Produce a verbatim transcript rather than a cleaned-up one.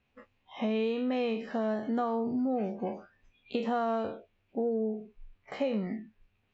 He make no move. It would kill